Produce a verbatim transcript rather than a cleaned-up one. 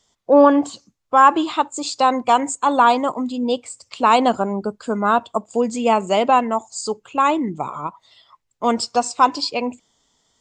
Und Barbie hat sich dann ganz alleine um die nächstkleineren gekümmert, obwohl sie ja selber noch so klein war. Und das fand ich irgendwie